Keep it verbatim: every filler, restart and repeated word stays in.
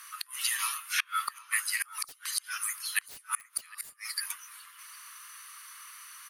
kugira ngo ushaka ukagera mu kindi kibazo kimwe cy'Afurika